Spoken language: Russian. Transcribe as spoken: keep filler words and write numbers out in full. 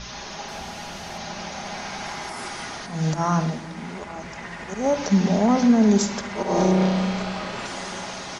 На ответ можно ли строить.